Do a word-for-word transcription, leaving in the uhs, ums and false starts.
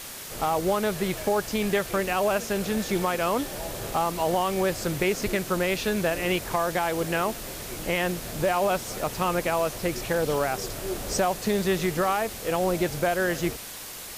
uh, one of the fourteen different L S engines you might own, um, along with some basic information that any car guy would know. And the L S, Atomic L S, takes care of the rest. Self-tunes as you drive. It only gets better as you